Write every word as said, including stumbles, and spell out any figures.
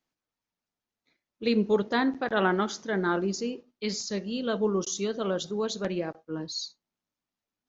L'important per a la nostra anàlisi és seguir l'evolució de les dues variables.